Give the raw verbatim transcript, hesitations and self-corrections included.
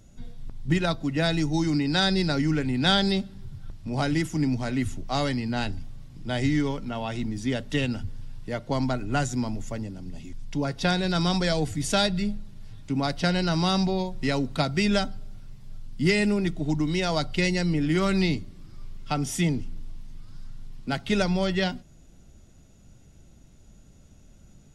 bila kujali huyu ni nani na yule ni nani. Muhalifu ni muhalifu, awe ni nani. Na hiyo nawahimizia tena ya kwamba lazima mufanye namna hiyo. Tuachane na mambo ya ufisadi, tuachane na mambo ya ukabila. Yenu ni kuhudumia wa Kenya milioni hamsini. Na kila moja